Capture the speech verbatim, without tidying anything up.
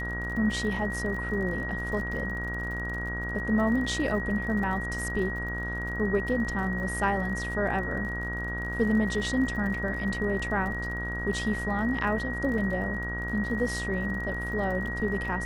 whom she had so cruelly afflicted. But the moment she opened her mouth to speak, her wicked tongue was silenced forever, for the magician turned her into a trout, which he flung out of the window into the stream that flowed through the castle